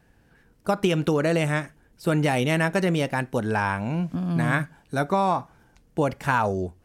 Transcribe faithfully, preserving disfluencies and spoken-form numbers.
ก็เตรียมตัวได้เลยฮะส่วนใหญ่เนี่ยนะก็จะมีอาการปวดหลังนะแล้วก็ปวดเข่า